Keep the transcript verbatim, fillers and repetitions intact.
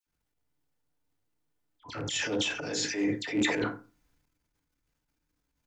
अच्छा अच्छा, ऐसे ही, ठीक है।